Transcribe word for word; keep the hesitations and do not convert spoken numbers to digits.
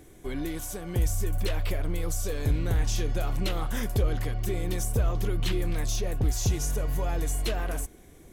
Лицами себя кормился иначе давно, только ты не стал другим. Начать бы с чистого листа.